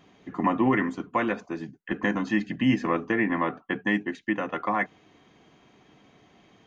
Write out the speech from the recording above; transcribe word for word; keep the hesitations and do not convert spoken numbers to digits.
Likumad uurimused paljastasid, et need on siiski piisavalt erinevad, et neid võiks pidada kahe